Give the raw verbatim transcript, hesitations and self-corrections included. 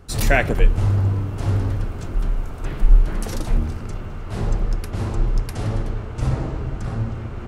Lose track of it.